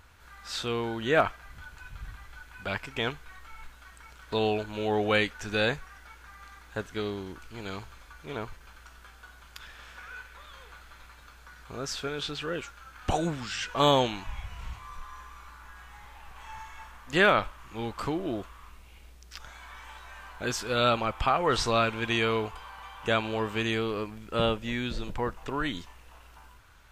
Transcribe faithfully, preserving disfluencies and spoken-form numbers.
So yeah, back again. A little more awake today. Had to go, you know, you know. Well, let's finish this race. Boosh. Um. Yeah. Well, cool. This, uh, my power slide video got more video uh, views in part three.